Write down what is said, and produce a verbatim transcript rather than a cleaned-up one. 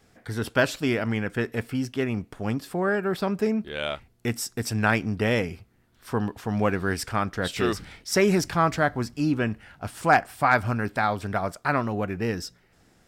Because especially, I mean, if it, if he's getting points for it or something, yeah, it's it's a night and day from from whatever his contract is. Say his contract was even a flat five hundred thousand dollars. I don't know what it is.